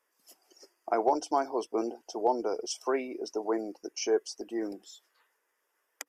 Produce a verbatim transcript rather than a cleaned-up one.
I want my husband to wander as free as the wind that shapes the dunes.